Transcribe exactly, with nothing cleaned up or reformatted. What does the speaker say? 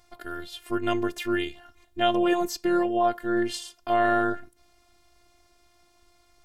Walkers for number three. Now, the Wayland Spirit Walkers are